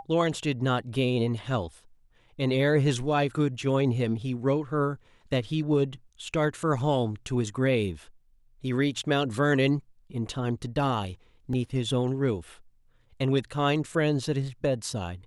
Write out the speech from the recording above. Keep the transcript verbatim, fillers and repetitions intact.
Lawrence did not gain in health, and ere his wife could join him he wrote her that he would start for home to his grave. He reached Mount Vernon in time to die neath his own roof, and with kind friends at his bedside.